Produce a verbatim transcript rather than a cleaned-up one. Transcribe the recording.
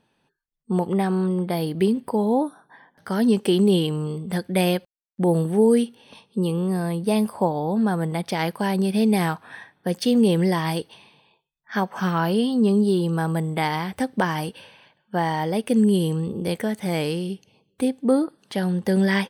Một năm đầy biến cố, có những kỷ niệm thật đẹp, buồn vui, những uh, gian khổ mà mình đã trải qua như thế nào, và chiêm nghiệm lại, học hỏi những gì mà mình đã thất bại và lấy kinh nghiệm để có thể tiếp bước trong tương lai.